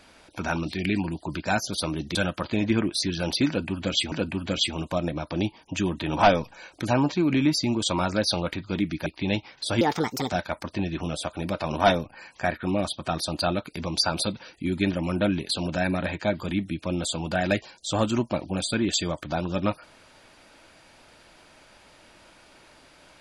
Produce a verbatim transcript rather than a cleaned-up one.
प्रधानमन्त्रीले मुलुकको विकास र समृद्धि जनप्रतिनिधिहरू सृजनशील र दूरदर्शी र दूरदर्शी हुनुपर्नेमा पनि जोड़ दिनुभयो। प्रधानमन्त्री ओलीले सिंगो समाजलाई संगठित गरी विकास नै सही अर्थमा जनताका प्रतिनिधि हुन सक्ने बताउनुभयो। कार्यक्रममा अस्पताल संचालक एवं सांसद योगेन्द्र मण्डलले समुदायमा रहेका गरीब विपन्न समुदायलाई सहज रूपमा गुणस्तरीय सेवा प्रदान गर्न